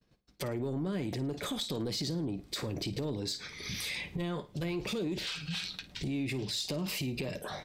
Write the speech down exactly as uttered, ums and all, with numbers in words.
very well made, and the cost on this is only twenty dollars. Now, they include the usual stuff. You get